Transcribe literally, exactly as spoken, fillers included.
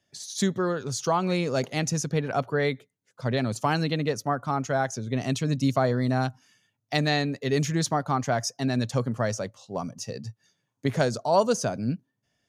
super strongly like anticipated upgrade. Cardano is finally going to get smart contracts. It was going to enter the DeFi arena. And then it introduced smart contracts, and then the token price like plummeted because all of a sudden